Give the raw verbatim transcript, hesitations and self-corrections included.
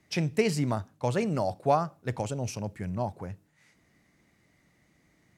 centesima cosa innocua, le cose non sono più innocue.